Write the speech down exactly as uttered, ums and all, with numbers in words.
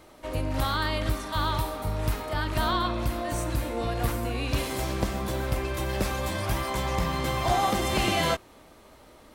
In meinem Traum, da gab es nur noch dich. Und wir